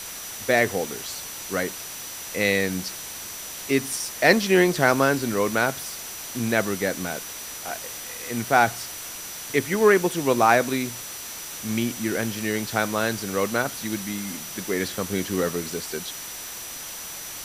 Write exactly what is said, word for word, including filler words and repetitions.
bag holders, right? And its engineering timelines and roadmaps never get met. Uh, in fact, if you were able to reliably meet your engineering timelines and roadmaps, you would be the greatest company to have ever existed.